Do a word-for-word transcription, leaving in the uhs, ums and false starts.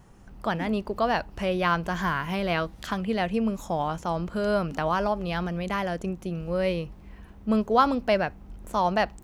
ก่อนหน้านี้กูก็แบบพยายามจะหาให้แล้วครั้งที่แล้วที่มึงขอซ้อมเพิ่มแต่ว่ารอบนี้มันไม่ได้แล้วจริงๆเว้ยมึงกูว่ามึงไปแบบซ้อมแบบ